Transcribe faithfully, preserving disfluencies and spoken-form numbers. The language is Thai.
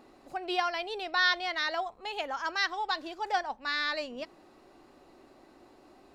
คนเดียวอะไรนี่ในบ้านเนี่ยนะแล้วไม่เห็นหรออาม่าเขาก็บางทีเขาเดินออกมาอะไรอย่างเงี้ย